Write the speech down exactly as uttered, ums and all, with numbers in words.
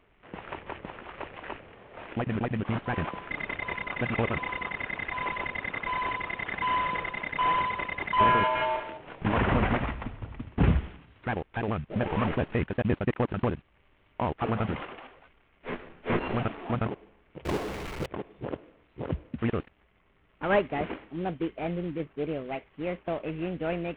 Lightning, lightning between seconds. Let's go open. Travel, title one, medical money, let's take, cassette, disc, disc, unsorted. All, hot one hundred. one hundred. Free look. Alright guys, I'm gonna be ending this video right here, so if you enjoy, make